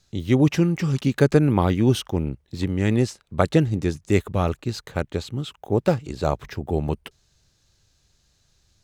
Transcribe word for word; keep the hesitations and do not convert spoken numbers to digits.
یہ وٕچھن چھ حقیقتاً مایوس کن ز میٲنس بچن ہنٛدس دیکھ بھال کس خرچس منٛز کوتاہ اضافہٕ چھ گوٚمت۔